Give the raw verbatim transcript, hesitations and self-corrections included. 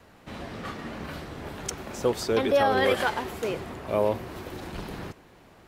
Self-serve Italian. And they already got a seat. Oh well.